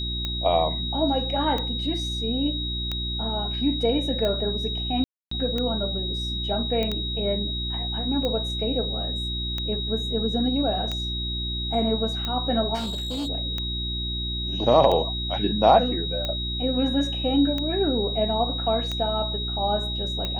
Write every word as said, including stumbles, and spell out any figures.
Um, oh my God! Did you see uh, a few days ago there was a kangaroo on the loose jumping in? I, I remember what state it was. It was it was in the U S and it was hopping along the freeway. No, I did not hear that. It was this kangaroo, and all the cars stopped. The cars just like